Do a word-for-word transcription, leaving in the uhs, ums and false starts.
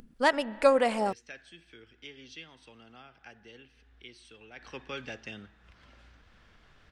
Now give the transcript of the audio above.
Let me go to hell. Des statues furent érigées en son honneur à Delphes et sur l'acropole d'Athènes.